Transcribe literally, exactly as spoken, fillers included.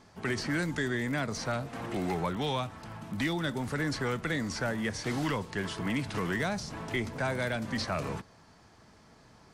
El presidente de ENARSA, Hugo Balboa, dio una conferencia de prensa y aseguró que el suministro de gas está garantizado.